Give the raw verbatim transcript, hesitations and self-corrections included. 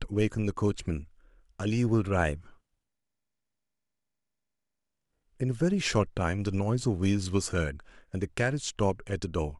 waken the coachman. Ali will drive. In a very short time, the noise of wheels was heard, and the carriage stopped at the door.